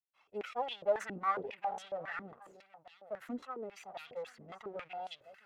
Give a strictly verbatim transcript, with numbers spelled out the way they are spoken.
including those involved in environments, for functional medicine doctors, mental well-being,